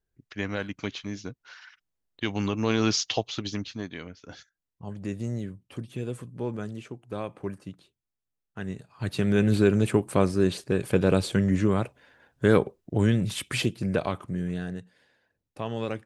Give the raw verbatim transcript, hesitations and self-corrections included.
Premier Lig maçını izle. Diyor bunların oynadığı topsa bizimki ne diyor mesela. Abi dediğin gibi Türkiye'de futbol bence çok daha politik. Hani hakemlerin üzerinde çok fazla işte federasyon gücü var ve oyun hiçbir şekilde akmıyor yani. Tam olarak